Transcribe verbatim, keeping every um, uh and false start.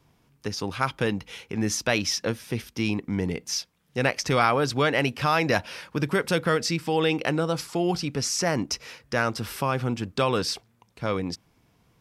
This all happened in the space of fifteen minutes. The next two hours weren't any kinder, with the cryptocurrency falling another forty percent down to five hundred dollars. Cohen's